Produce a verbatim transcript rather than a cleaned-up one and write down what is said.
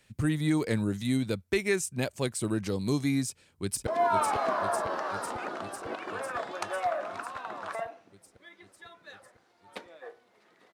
preview and review the biggest Netflix original movies with spe- with spe- with spe- with spe- with spe- with spe-